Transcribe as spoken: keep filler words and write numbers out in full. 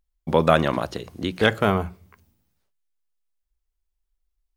bol Daniel Matej. Dík. Ďakujeme.